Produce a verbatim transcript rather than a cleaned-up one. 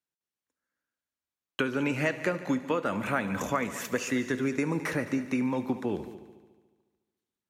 Doeddwn ni heb gael gwybod am rhain chwaith, felly dydw i ddim yn credu dim o gwbl.